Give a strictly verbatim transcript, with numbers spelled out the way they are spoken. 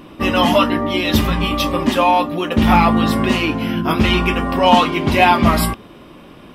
In a hundred years for each of them, dog, would the powers be? I'm eager to brawl you down my